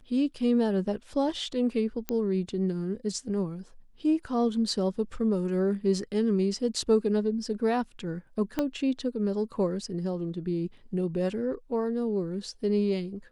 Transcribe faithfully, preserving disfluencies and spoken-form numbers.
He came out of that flushed and capable region known as the North. He called himself a promoter. His enemies had spoken of him as a grafter. Okochi took a middle course and held him to be no better or no worse than a Yank.